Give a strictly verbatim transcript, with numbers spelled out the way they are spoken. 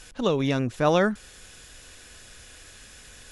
Hello, young feller.